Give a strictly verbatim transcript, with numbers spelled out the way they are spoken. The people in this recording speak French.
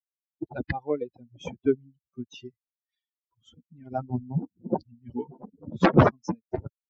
La parole est à Monsieur Dominique Potier, pour soutenir l'amendement numéro soixante-sept.